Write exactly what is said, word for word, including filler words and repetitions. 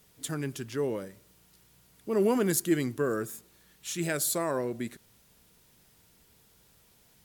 turn into joy. When a woman is giving birth, she has sorrow because